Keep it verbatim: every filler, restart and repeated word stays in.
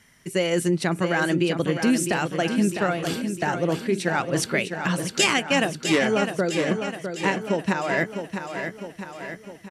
and jump around and be able to do stuff. Like him throwing that little creature out was great. I was like, yeah, get him. Yeah, I love Grogu at full power. Full power. Full power. Full power.